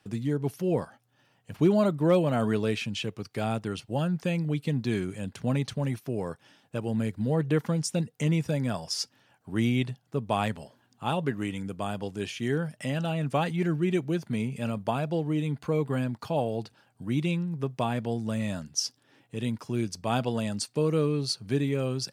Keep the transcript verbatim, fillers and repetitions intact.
the year before. If we want to grow in our relationship with God, there's one thing we can do in twenty twenty-four that will make more difference than anything else. Read the Bible. I'll be reading the Bible this year, and I invite you to read it with me in a Bible reading program called Reading the Bible Lands. It includes Bible Lands photos, videos,